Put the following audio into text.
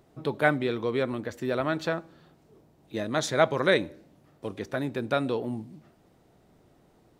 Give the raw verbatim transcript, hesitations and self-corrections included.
Cuanto cambie el gobierno en Castilla-La Mancha, y además será por ley, porque están intentando un